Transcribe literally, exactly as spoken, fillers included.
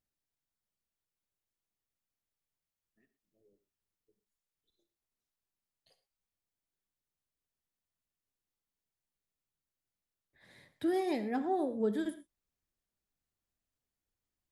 对，然后我就